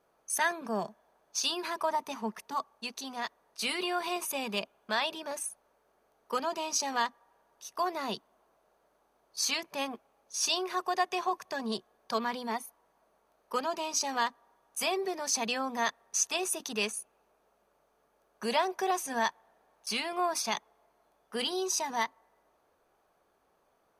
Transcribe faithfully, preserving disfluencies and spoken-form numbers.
さんごう新函館北斗行きがじゅうりょう編成で参ります。この電車は木古内終点新函館北斗に止まります。この電車は全部の車両が指定席です。グランクラスはじゅうごうしゃ、グリーン車は